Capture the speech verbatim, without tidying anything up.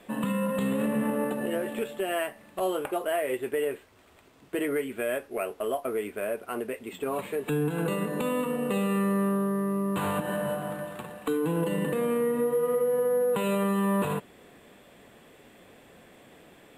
You know, it's just uh, all I've got there is a bit of bit of reverb, well, a lot of reverb and a bit of distortion.